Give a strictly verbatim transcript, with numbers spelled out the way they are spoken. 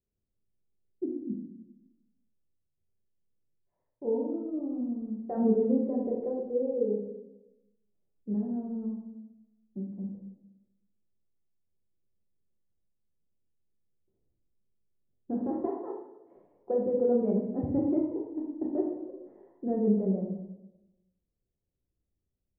Oh, también les encanta el café. No, no, no, me encanta. Cualquier colombiano. Nos entendemos.